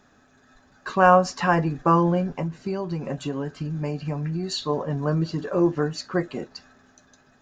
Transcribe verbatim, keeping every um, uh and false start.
Clow's tidy bowling and fielding agility made him useful in limited overs cricket.